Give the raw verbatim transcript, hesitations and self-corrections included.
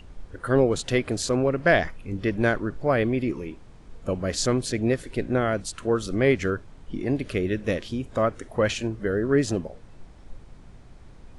The colonel was taken somewhat aback, and did not reply immediately, though by some significant nods towards the major he indicated that he thought the question very reasonable.